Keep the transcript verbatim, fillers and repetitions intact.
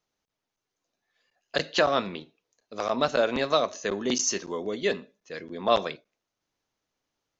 Akka a mmi, dɣa ma terniḍ-aɣ-d tawla yessedwawayen, terwi maḍi.